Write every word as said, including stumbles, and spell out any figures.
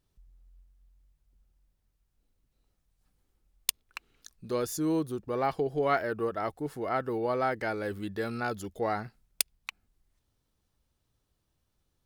Dɔ siwo dukplɔla xoxoa Edward Akufo-Addo wɔ la gale vi ɖem na dukɔa.